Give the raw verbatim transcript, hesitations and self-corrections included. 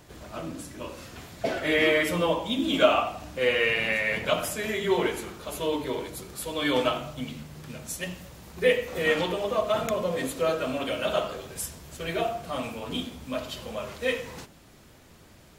あるんですけど、えー、その意味が、えー、学生行列、仮装行列、そのような意味なんですね。で、えー、もともとは看護のために作られたものではなかったようです。それが看護に、まあ、引き込まれて